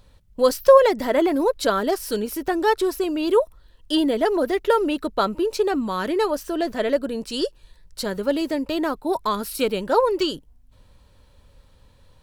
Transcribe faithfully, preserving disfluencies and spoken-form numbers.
వస్తువుల ధరలను చాలా సునిశితంగా చూసే మీరు, ఈ నెల మొదట్లో మీకు పంపించిన మారిన వస్తువుల ధరల గురించి చదవలేదంటే నాకు ఆశ్చర్యంగా ఉంది.